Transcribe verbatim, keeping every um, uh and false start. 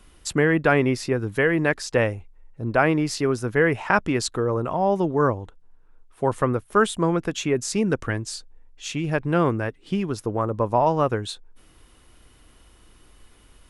married Dionysia the very next day, and Dionysia was the very happiest girl in all the world, for from the first moment that she had seen the prince, she had known that he was the one above all others